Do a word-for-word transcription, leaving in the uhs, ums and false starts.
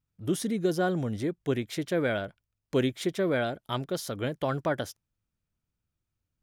दुसरी गजाल म्हणजे परिक्षेच्या वेळार, परिक्षेच्या वेळार आमकां सगळें तोंडपाठ आसता.